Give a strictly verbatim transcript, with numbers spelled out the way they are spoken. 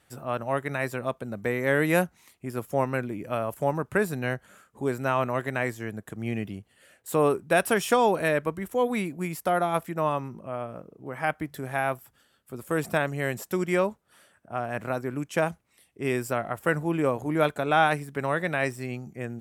an organizer up in the Bay Area. He's a formerly uh, former prisoner who is now an organizer in the community. So that's our show. Uh, but before we, we start off, you know, um, uh, we're happy to have, for the first time here in studio uh, at Radio Lucha, is our, our friend Julio, Julio Alcalá. He's been organizing in